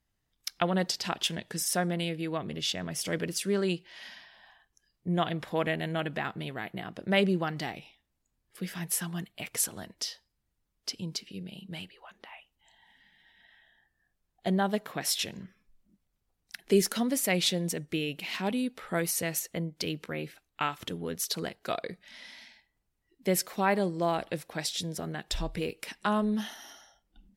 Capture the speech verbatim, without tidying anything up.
I wanted to touch on it because so many of you want me to share my story, but it's really not important and not about me right now. But maybe one day, if we find someone excellent to interview me, maybe one day. Another question. These conversations are big. How do you process and debrief afterwards to let go? There's quite a lot of questions on that topic. Um,